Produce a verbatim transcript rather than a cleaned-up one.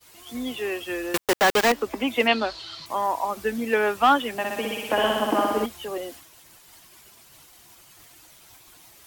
puis je, je s'adresse au public. J'ai même en, en deux mille vingt, j'ai même fait une expérience insolite sur une